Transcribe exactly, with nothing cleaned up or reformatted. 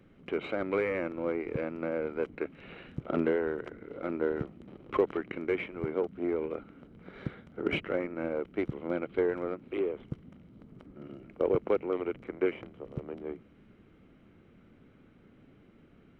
assembly, and we and uh, that uh, under under appropriate conditions, we hope he'll uh, restrain uh, people from interfering with him. Yes, mm. but we'll put limited conditions on. I mean, they,